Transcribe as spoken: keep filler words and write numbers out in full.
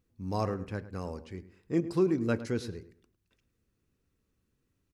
modern technology, including electricity.